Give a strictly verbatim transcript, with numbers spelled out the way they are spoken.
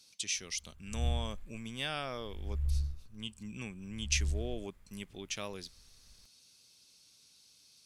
еще что. Но у меня вот ни, ну, ничего вот не получалось